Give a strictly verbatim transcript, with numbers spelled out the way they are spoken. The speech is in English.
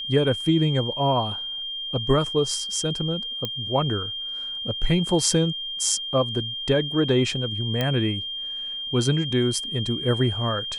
yet a feeling of awe, a breathless sentiment of wonder, a painful sense of the degradation of humanity was introduced into every heart.